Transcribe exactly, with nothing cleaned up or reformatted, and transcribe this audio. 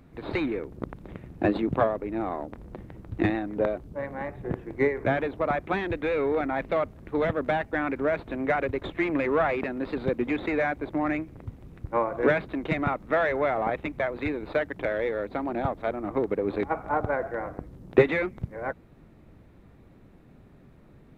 to see you, as you probably know. And uh, same answer as you gave. That is what I planned to do, and I thought whoever backgrounded Reston got it extremely right. And this is a, did you see that this morning? Oh, I did. Reston came out very well. I think that was either the secretary or someone else. I don't know who, but it was a... I, I backgrounded. Did you? Yeah. I